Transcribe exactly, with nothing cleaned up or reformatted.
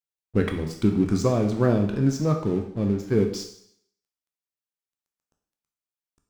Reginald stood with his eyes round and his knuckle on his hips.